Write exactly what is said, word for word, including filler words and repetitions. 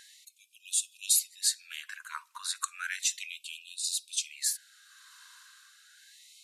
Simmetrica, così come recitano i Genius specialista.